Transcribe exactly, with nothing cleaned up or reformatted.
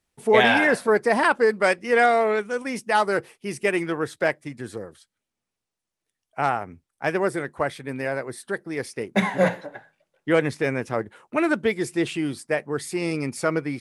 forty yeah. years for it to happen, but you know, at least now there he's getting the respect he deserves. Um, I, there wasn't a question in there. That was strictly a statement. You understand that's how it, one of the biggest issues that we're seeing in some of these